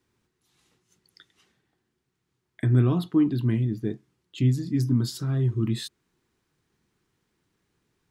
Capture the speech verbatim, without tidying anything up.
And the last point is made is that Jesus is the Messiah who restores.